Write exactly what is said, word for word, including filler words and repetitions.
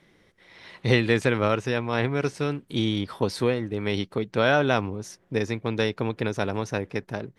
El de El Salvador se llama Emerson y Josué, el de México, y todavía hablamos. De vez en cuando ahí como que nos hablamos a ver qué tal.